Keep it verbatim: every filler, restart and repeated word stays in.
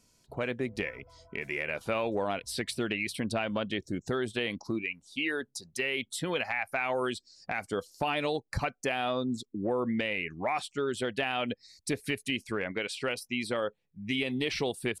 Quite a big day in the N F L. We're on at six thirty Eastern time, Monday through Thursday, including here today, two and a half hours after final cut downs were made. Rosters are down to fifty-three. I'm going to stress these are the initial fifty.